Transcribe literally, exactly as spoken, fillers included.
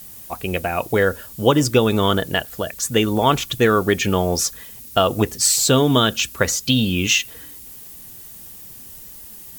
talking about, where what is going on at Netflix? They launched their originals uh, with so much prestige.